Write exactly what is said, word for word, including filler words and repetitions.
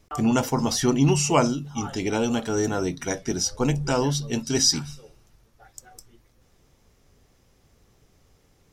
en una formación inusual integrada en una cadena de caracteres conectados entre sí.